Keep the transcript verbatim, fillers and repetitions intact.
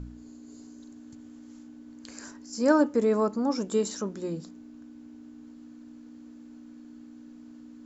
сделай перевод мужу десять рублей